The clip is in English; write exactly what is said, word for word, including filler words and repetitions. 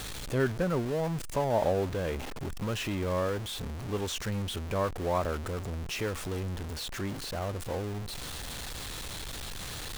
There had been a warm thaw all day, with mushy yards and little streams of dark water gurgling cheerfully into the streets out of Olds.